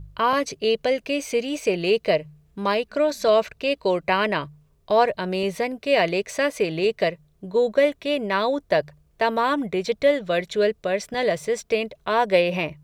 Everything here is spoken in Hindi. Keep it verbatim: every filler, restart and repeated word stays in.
आज एपल के सिरी से लेकर, माइक्रोसॉफ़्ट के कोर्टाना, और अमेज़न के अलेक्सा से लेकर, गूगल के नाऊ तक, तमाम डिजिटल वर्चुअल पर्सनल असिस्टेंट आ गए हैं.